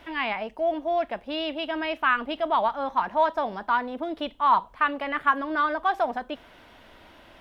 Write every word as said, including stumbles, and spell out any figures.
ยังไงอะไอ้กุ้งพูดกับพี่พี่ก็ไม่ฟังพี่ก็บอกว่าเออขอโทษส่งมาตอนนี้เพิ่งคิดออกทำกันนะครับน้องๆแล้วก็ส่งสติ๊ก